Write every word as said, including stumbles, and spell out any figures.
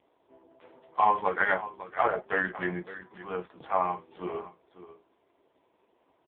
I was like, I got, I got thirty minutes left of time to, to